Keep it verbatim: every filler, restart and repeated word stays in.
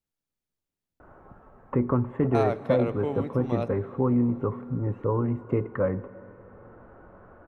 The Confederate Ah, side cara, was pô, muito supported by massa. four units of Missouri State Guard.